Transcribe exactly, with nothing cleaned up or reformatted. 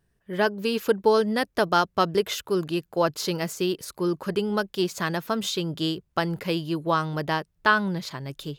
Rugby football ꯅꯠꯇꯕ public ꯁ꯭ꯀꯨꯜꯒꯤ ꯀꯣꯔꯠꯁꯤꯡ ꯑꯁꯤ ꯁ꯭ꯀꯨꯜ ꯈꯨꯗꯤꯡꯃꯛꯀꯤ ꯁꯥꯟꯅꯐꯝꯁꯤꯡꯒꯤ ꯄꯟꯈꯩꯒꯤ ꯋꯥꯡꯃꯗ ꯇꯥꯡꯅ ꯁꯥꯟꯅꯈꯤ꯫